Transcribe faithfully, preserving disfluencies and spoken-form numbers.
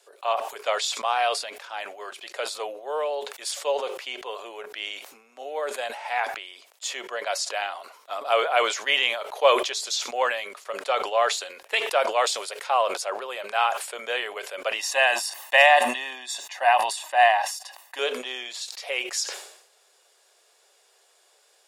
off with our smiles and kind words, because the world is full of people who would be more than happy to bring us down. Um, I, I was reading a quote just this morning from Doug Larson. I think Doug Larson was a columnist. I really am not familiar with him, but he says, bad news travels fast. Good news takes